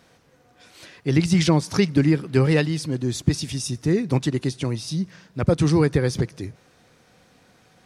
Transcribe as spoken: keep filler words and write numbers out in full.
Et l'exigence stricte de, de réalisme et de spécificité, dont il est question ici, n'a pas toujours été respectée.